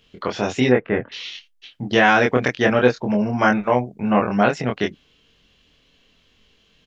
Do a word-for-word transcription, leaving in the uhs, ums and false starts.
y cosas así, de que ya de cuenta que ya no eres como un humano normal, sino que